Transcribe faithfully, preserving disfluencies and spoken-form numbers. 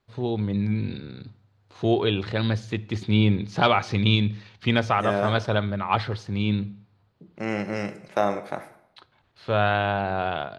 فوق من فوق الخمس ست سنين سبع سنين، في ناس اعرفها يا مثلا من عشر سنين. امم فاهمك فاهم. ف